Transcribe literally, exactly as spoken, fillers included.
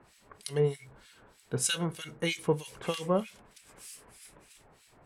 I mean, the seventh and eighth of October.